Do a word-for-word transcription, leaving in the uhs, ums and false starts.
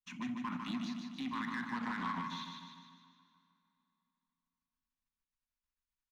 vuit partits i marcar quatre gols.